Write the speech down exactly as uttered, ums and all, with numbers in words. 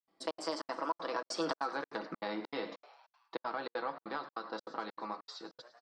see sai promootoriga, kes hindab väga kõrgelt meie ideed teha ralli rohkem pealtvaatajasõbralikumaks ja